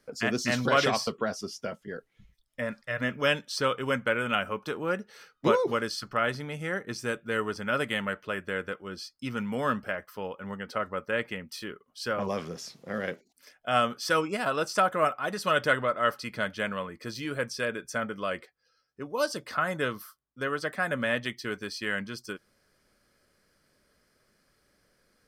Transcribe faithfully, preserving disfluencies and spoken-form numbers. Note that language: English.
So this and, is and fresh off is, the presses stuff here. And and it went so it went better than I hoped it would. But Woo! What is surprising me here is that there was another game I played there that was even more impactful, and we're going to talk about that game too. So I love this. All right. Um, so yeah, let's talk about. I just want to talk about R F T Con generally, because you had said it sounded like it was a kind of there was a kind of magic to it this year, and just to